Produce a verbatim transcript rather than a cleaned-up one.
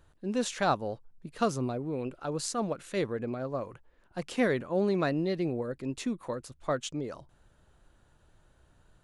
In this travel, because of my wound, I was somewhat favored in my load. I carried only my knitting work and two quarts of parched meal.